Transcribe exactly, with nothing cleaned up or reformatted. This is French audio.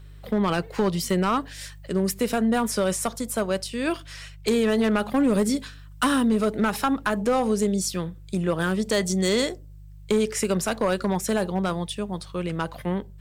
dans la cour du Sénat. Et donc Stéphane Bern serait sorti de sa voiture et Emmanuel Macron lui aurait dit « Ah, mais votre, ma femme adore vos émissions ». Il l'aurait invité à dîner et c'est comme ça qu'aurait commencé la grande aventure entre les Macron